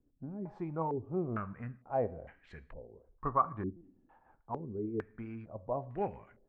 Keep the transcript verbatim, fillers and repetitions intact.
I see no harm in either, said Polwarth, provided only it be above board.